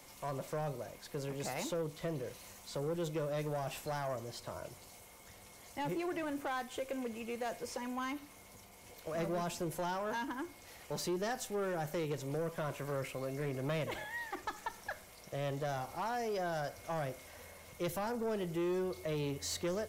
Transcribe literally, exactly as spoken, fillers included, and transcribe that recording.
on the frog legs because they're okay. just so tender. So we'll just go egg wash flour this time. Now, if you were doing fried chicken, would you do that the same way? Oh, egg wash than flour? Uh-huh. Well, see, that's where I think it gets more controversial than green tomato. And uh, I, uh, all right, if I'm going to do a skillet